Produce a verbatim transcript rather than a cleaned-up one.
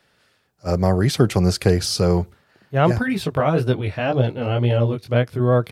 uh, my research on this case. So yeah, I'm yeah. pretty surprised that we haven't. And I mean, I looked back through our